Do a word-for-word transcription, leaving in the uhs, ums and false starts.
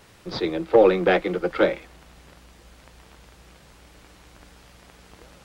and falling back into the tray.